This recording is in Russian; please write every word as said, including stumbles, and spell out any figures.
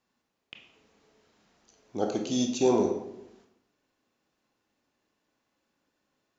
на какие темы